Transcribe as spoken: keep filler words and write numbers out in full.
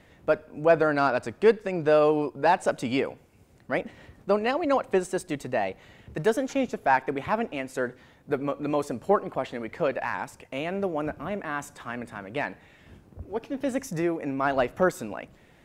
But whether or not that's a good thing, though, that's up to you, right? Though now we know what physicists do today, that doesn't change the fact that we haven't answered the, mo the most important question that we could ask, and the one that I'm asked time and time again. What can physics do in my life personally?